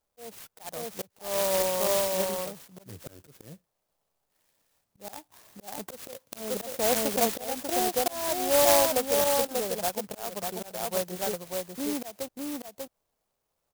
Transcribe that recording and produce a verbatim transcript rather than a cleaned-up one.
caros, de estos delitos, ¿eh? ¿Ya? ¿Ya? Entonces, gracias a eso, la empresa vio lo que la gente le ha comprado, porque no puede decir, mira, mira,